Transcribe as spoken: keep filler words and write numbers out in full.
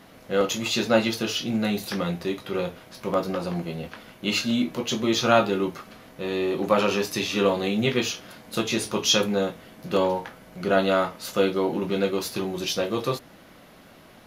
Oczywiście znajdziesz też inne instrumenty, które sprowadzę na zamówienie. Jeśli potrzebujesz rady lub yy, uważasz, że jesteś zielony i nie wiesz, co Ci jest potrzebne do grania swojego ulubionego stylu muzycznego, to